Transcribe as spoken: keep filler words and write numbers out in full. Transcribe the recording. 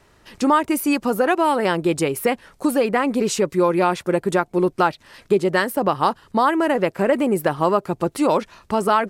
Cumartesiyi pazara bağlayan gece ise kuzeyden giriş yapıyor yağış bırakacak bulutlar. Geceden sabaha Marmara ve Karadeniz'de hava kapatıyor, pazar